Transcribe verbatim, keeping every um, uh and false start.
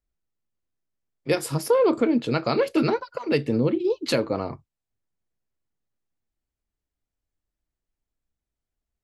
いや、誘えば来るんちゃう。なんかあの人なんだかんだ言ってノリいいんちゃうかな。